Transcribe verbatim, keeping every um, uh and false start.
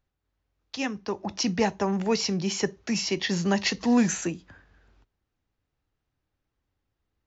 Кем-то у тебя там восемьдесят тысяч, значит лысый.